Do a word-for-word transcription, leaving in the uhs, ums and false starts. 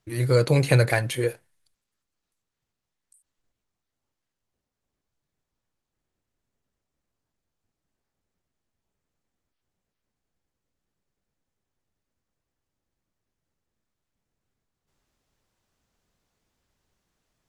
一个冬天的感觉。